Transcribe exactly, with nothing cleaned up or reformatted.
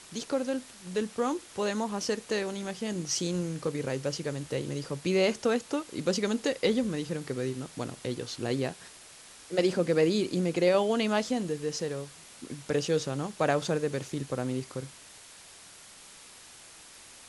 Discord del, del prompt podemos hacerte una imagen sin copyright, básicamente. Y me dijo, pide esto, esto, y básicamente ellos me dijeron que pedir, ¿no? Bueno, ellos, la I A, me dijo que pedir, y me creó una imagen desde cero, preciosa, ¿no? Para usar de perfil para mi Discord.